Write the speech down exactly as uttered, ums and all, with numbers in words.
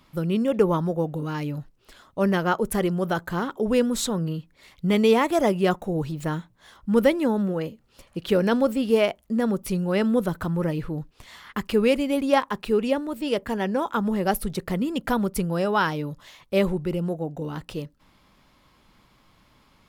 thoni nĩ ũndũ wa mũgongo wayo. Onaga ũtarĩ mũthaka wĩ mũcong'i na nĩ yageragia kũũhitha. Mũthenya ũmwe ĩkĩona mũthige na mũting'oe mũthaka mũraihu. Akĩwĩrirĩria akĩũria mũthige kana no amũhe gacunjĩ kanini ka mũting'oe wayo ehumbĩre mũgongo wake.